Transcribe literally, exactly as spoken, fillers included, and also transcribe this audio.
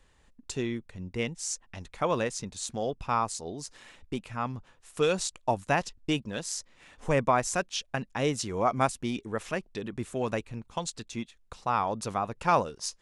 to condense and coalesce into small parcels become first of that bigness, whereby such an azure must be reflected before they can constitute clouds of other colours.